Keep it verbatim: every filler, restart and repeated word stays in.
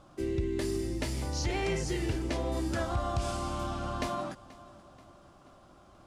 Jésus mon nom.